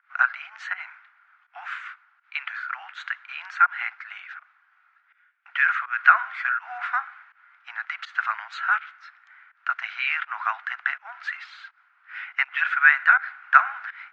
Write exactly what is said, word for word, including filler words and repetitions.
alleen zijn of in de grootste eenzaamheid leven? Durven we dan geloven, in het diepste van ons hart, dat de Heer nog altijd bij ons is? En durven wij dan